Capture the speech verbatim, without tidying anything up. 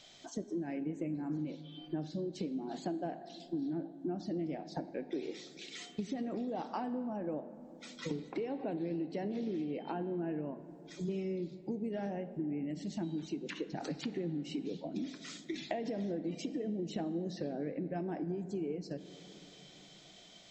ဆက်စနာရီ၄၅မိနစ်နောက်ဆုံးအချိန်မှာစံသက်နောက်ဆက်နေရဆက်ပြီးတွေ့တယ်ဒီဆန်ဦးကအားလုံးကတော့ဟိုတယောက်ကလွဲလို့ကျန်တဲ့လူတွေအားလုံးကတော့ဒီကူပြီးသားလူတွေနဲ့ဆက်ဆံမှုရှိလို့ဖြစ်တာပဲထိတွေ့မှုရှိလို့ပေါ့နော်အဲကြောင့်မလို့ဒီထိတွေ့မှုရှောင်မှုဆိုတာတော့အင်တာမအရေးကြီးတယ်ဆို